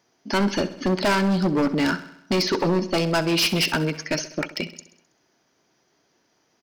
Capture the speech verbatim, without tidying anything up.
Tance centrálního Bornea nejsou o nic zajímavější než anglické sporty.